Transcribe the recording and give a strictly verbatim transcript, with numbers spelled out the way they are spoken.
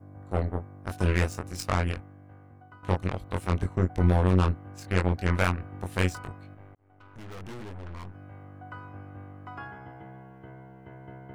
Kongo efter en resa till Sverige. Klockan åtta femtiosju på morgonen skrev hon till en vän på Facebook. Hur gör du i honom?